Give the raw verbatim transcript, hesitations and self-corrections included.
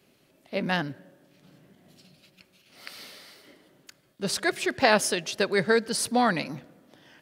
Amen. The scripture passage that we heard this morning